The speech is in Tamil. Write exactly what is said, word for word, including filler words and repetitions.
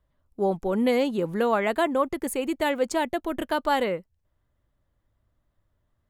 உன் பொண்ணு எவ்ளோ அழகா நோட்டுக்கு செய்தித்தாள் வச்சு அட்டை போட்ருக்கா பாரு.